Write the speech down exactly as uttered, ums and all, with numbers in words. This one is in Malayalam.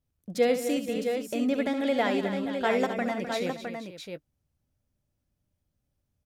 ജേഴ്സി ദ്വീപ് എന്നിവിടങ്ങളിലായിരുന്നു കള്ളപ്പണ നിക്ഷേപം.